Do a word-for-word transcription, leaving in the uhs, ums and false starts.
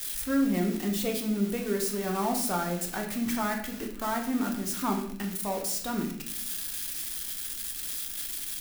through him, and shaking him vigorously on all sides, I contrived to deprive him of his hump and false stomach.